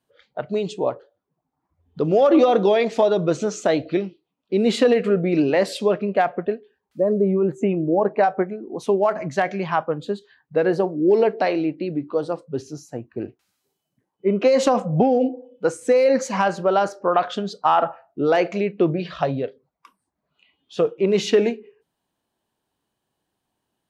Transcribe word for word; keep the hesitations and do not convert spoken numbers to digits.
That means what? The more you are going for the business cycle, initially it will be less working capital, then you will see more capital. So what exactly happens is there is a volatility because of business cycle. In case of boom, the sales as well as productions are likely to be higher. So initially